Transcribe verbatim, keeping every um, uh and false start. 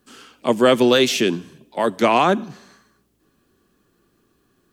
of Revelation are God,